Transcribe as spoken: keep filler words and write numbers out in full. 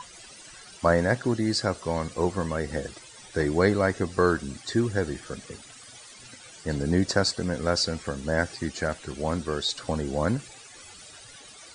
My iniquities have gone over my head. They weigh like a burden too heavy for me. In the New Testament lesson from Matthew chapter one, verse twenty-one,